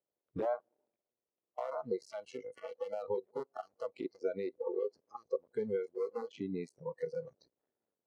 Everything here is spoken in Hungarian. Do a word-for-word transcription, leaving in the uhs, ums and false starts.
De arra emlékszem, sosem felejtem el, hogy ott álltam, kétezer-négyben volt, álltam a könyvesboltban, és így néztem a kezemet.